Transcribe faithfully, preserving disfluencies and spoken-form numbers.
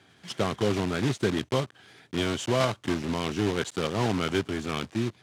j'étais encore journaliste à l'époque, et un soir que je mangeais au restaurant, on m'avait présenté